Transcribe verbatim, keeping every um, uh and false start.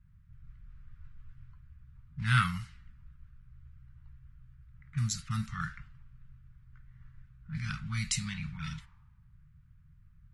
Now comes the fun part. I got way too many words.